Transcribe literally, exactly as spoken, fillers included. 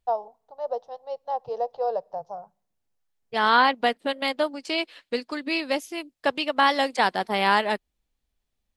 बताओ, तुम्हें बचपन में इतना अकेला क्यों लगता था? यार बचपन में तो मुझे बिल्कुल भी वैसे कभी कभार लग जाता था यार।